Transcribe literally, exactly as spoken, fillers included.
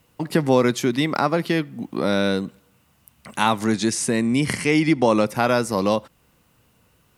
که وارد شدیم اول که اوریج سنی خیلی بالاتر از حالا